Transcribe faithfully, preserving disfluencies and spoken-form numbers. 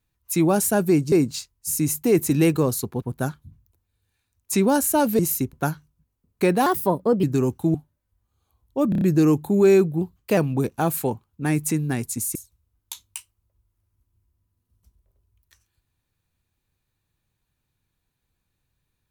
Tiwa Savage si steeti Lagos pụta. Tiwa Savage si pụta. Kedu afọ o bidoro kụwa? O bidoro kụwa egwu kemgbe afọ nineteen ninety-six.